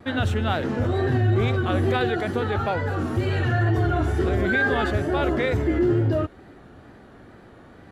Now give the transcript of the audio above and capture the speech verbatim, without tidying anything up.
Nacional y alcalde Cantón de Pauta. Nos dirigimos hacia el parque.